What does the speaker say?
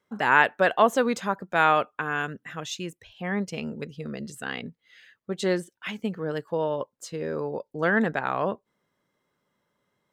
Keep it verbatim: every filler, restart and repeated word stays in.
that, but also we talk about um, how she's parenting with human design, which is, I think, really cool to learn about.